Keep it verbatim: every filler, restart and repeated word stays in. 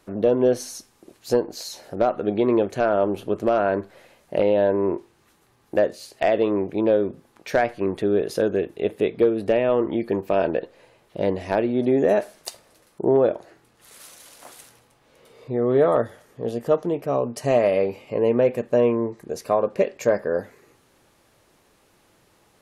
I've done this since about the beginning of times with mine, and that's adding, you know, tracking to it so that if it goes down, you can find it. And how do you do that? Well, here we are. There's a company called Tag, and they make a thing that's called a pet tracker.